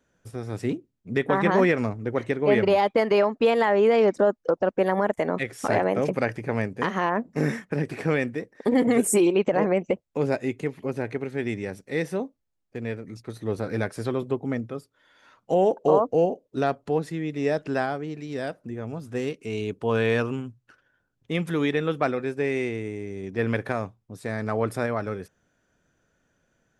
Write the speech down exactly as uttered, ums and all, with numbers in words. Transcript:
cosas así, de cualquier Ajá. gobierno, de cualquier gobierno. Tendría, tendría un pie en la vida y otro, otro pie en la muerte, ¿no? Exacto, Obviamente. prácticamente, Ajá. prácticamente. Ent- Sí, O, literalmente. o sea, ¿y qué, o sea, ¿qué preferirías? ¿Eso, tener pues, los- el acceso a los documentos, o, o, O, o la posibilidad, la habilidad, digamos, de eh, poder influir en los valores de, del mercado, o sea, en la bolsa de valores?